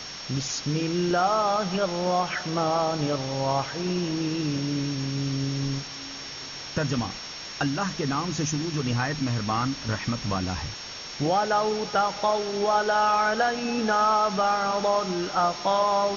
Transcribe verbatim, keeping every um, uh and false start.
بسم الله الرحمن الرحیم۔ ترجمہ، اللہ کے نام سے شروع جو نہایت مہربان رحمت والا ہے۔ وَلَوْ تَقَوَّلَ عَلَيْنَا بَعْضَ الْأَقَاوِيلِ